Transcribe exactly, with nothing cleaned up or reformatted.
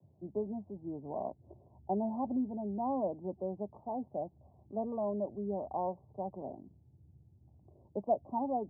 business as usual, and they haven't even acknowledged that there's a crisis, let alone that we are all struggling. It's like kind of like